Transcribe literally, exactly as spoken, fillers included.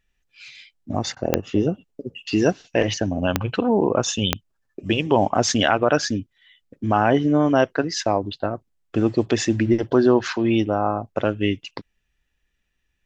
Nossa, cara, eu fiz a, eu fiz a festa, mano. É muito, assim, bem bom. Assim, agora sim, mais no- na época de saldos, tá? Pelo que eu percebi, depois eu fui lá pra ver, tipo,